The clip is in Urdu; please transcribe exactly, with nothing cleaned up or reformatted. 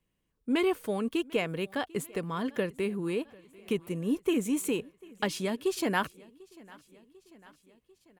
میرے فون کے کیمرے کا استعمال کرتے ہوئے کتنی تیزی سے اشیاء کی شناخت